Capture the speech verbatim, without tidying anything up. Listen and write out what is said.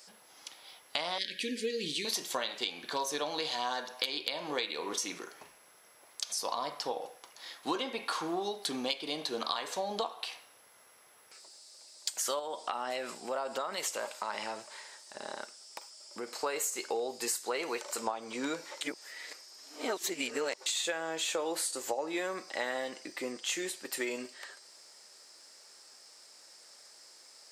And I couldn't really use it for anything because it only had A M radio receiver. So I thought, wouldn't it be cool to make it into an iPhone dock? So I've what I've done is that I have uh, replaced the old display with my new L C D display, which uh, shows the volume, and you can choose between